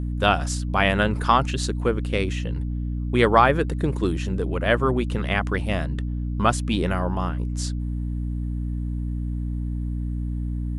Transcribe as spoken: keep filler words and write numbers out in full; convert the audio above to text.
Thus, by an unconscious equivocation, we arrive at the conclusion that whatever we can apprehend must be in our minds.